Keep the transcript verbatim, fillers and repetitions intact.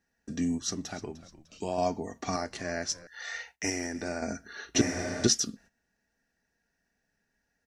to do some type of blog or a podcast, and uh, just to